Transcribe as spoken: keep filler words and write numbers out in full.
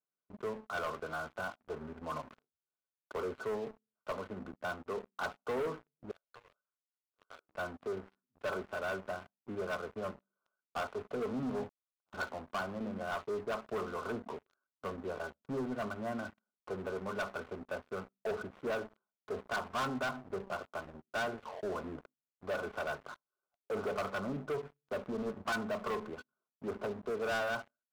a la ordenanza del mismo nombre. Por eso estamos invitando a todos y a todas los habitantes de Risaralda y de la región a que este domingo nos acompañen en la bella Pueblo Rico, donde a las diez de la mañana tendremos la presentación oficial de esta banda departamental juvenil de Risaralda. El departamento ya tiene banda propia y está integrada